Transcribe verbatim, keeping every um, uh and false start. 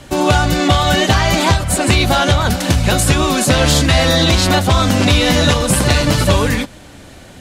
Einmal dein Herzen sie verloren, kommst du so schnell nicht mehr von mir los, denn voll